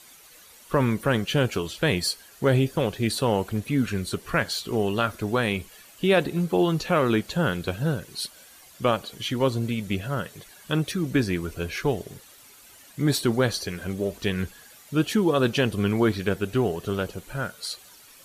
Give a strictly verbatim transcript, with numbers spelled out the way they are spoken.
From Frank Churchill's face, where he thought he saw confusion suppressed or laughed away, he had involuntarily turned to hers. But she was indeed behind, and too busy with her shawl. Mister Weston had walked in. The two other gentlemen waited at the door to let her pass.